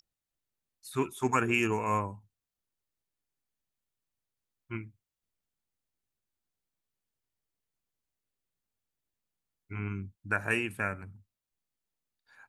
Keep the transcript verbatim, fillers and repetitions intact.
سو سوبر هيرو، اه. مم. مم. ده حقيقي فعلا.